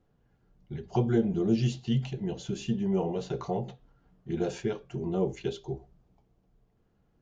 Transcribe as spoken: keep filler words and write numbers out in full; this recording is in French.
Les problèmes de logistique mirent ceux-ci d'humeur massacrante et l'affaire tourna au fiasco.